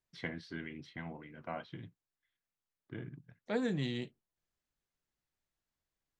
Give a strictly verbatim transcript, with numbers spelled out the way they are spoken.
前十名、前五名的大学。对对对。但是你